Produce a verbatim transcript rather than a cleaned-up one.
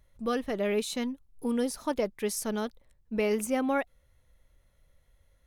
football federation ঊনৈছ শ তেত্ৰিছ চনত বেলজিয়ামৰ